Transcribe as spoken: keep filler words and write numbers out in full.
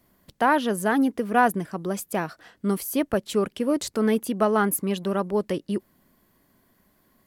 Птажа заняты в разных областях, но все подчеркивают, что найти баланс между работой и